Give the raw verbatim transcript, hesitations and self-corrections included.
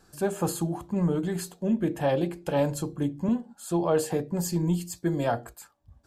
Gäste versuchten möglichst unbeteiligt dreinzublicken, so als hätten sie nichts bemerkt.